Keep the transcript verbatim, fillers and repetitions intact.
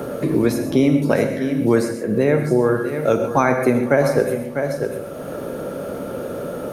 with gameplay was therefore uh, quite impressive. impressive.